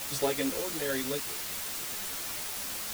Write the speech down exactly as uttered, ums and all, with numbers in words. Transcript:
just like an ordinary liquid.